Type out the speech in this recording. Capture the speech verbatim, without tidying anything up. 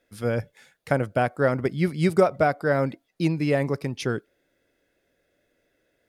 uh, kind of background, but you've, you've got background in the Anglican Church.